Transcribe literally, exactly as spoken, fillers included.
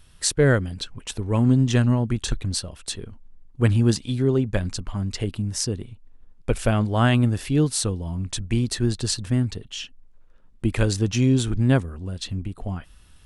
experiment which the Roman general betook himself to, when he was eagerly bent upon taking the city, but found lying in the field so long to be to his disadvantage, because the Jews would never let him be quiet.